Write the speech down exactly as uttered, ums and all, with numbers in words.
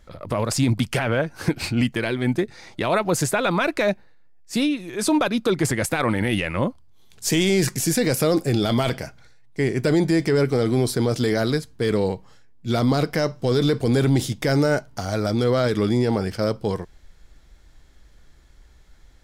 ahora sí en picada, literalmente, y ahora pues está la marca. Sí, es un varito el que se gastaron en ella, ¿no? Sí, sí se gastaron en la marca, que también tiene que ver con algunos temas legales, pero la marca, poderle poner mexicana a la nueva aerolínea manejada por